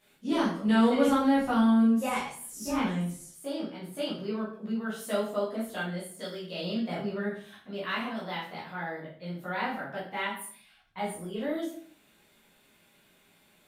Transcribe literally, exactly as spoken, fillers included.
Yeah, no one was on their phones. Yes, So yes. nice. Same and same. We were we were so focused on this silly game that we were I mean, I haven't laughed that hard in forever, but that's as leaders,